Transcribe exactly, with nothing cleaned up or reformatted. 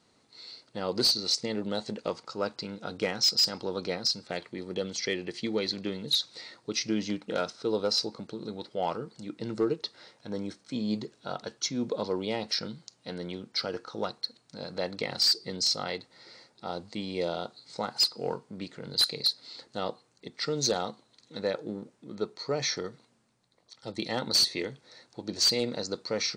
Now this is a standard method of collecting a gas, a sample of a gas. In fact, we've demonstrated a few ways of doing this. What you do is you uh, fill a vessel completely with water, you invert it, and then you feed uh, a tube of a reaction, and then you try to collect uh, that gas inside uh, the uh, flask, or beaker in this case. Now, it turns out that w the pressure of the atmosphere will be the same as the pressure